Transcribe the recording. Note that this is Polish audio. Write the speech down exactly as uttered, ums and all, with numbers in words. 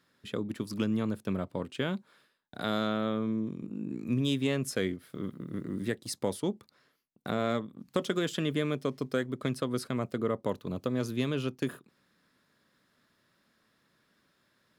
musiały być uwzględnione w tym raporcie. Mniej więcej w, w jaki sposób. To, czego jeszcze nie wiemy, to, to, to jakby końcowy schemat tego raportu. Natomiast wiemy, że tych